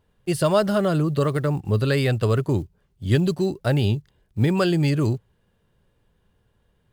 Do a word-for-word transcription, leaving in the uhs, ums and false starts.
ఈ సమాధానాలు దొరకటం మొదలయ్యేంతవరకు ఎందుకు అని మిమ్మల్ని మీరు